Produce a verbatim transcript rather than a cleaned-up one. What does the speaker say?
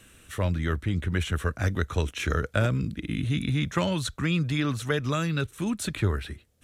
from the European Commissioner for Agriculture. Um, he, he draws Green Deal's red line at food security.